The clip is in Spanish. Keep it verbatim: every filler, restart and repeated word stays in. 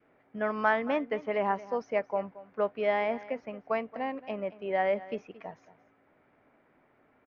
Normalmente se les asocia con propiedades que se encuentran en entidades físicas.